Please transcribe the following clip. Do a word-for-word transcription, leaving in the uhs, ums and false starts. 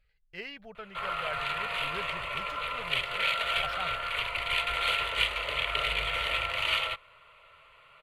এই বোটানিক্যাল গার্ডেনে ফুলের যে বৈচিত্র্য রয়েছে অসাধারণ।